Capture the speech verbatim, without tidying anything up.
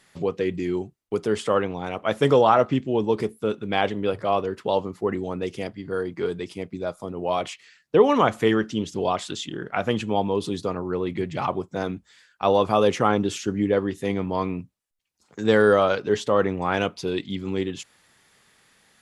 what they do with their starting lineup. I think a lot of people would look at the, the Magic and be like, oh, they're twelve and forty-one. They can't be very good. They can't be that fun to watch. They're one of my favorite teams to watch this year. I think Jamal Mosley's done a really good job with them. I love how they try and distribute everything among their uh, their starting lineup to evenly distribute